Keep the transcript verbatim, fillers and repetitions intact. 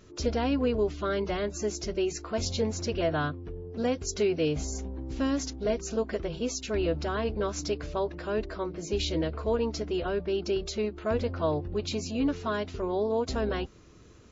Today we will find answers to these questions together. Let's do this. First, let's look at the history of diagnostic fault code composition according to the O B D two protocol, which is unified for all automakers.